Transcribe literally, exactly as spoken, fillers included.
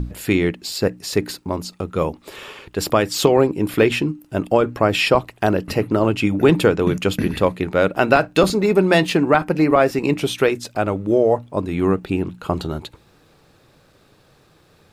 feared six months ago. Despite soaring inflation, an oil price shock and a technology winter that we've just been talking about. And that doesn't even mention rapidly rising interest rates and a war on the European continent.